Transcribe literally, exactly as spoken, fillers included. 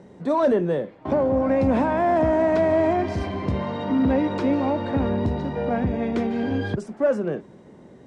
doing in there? Holding hands, making all kinds of plans. Mister President,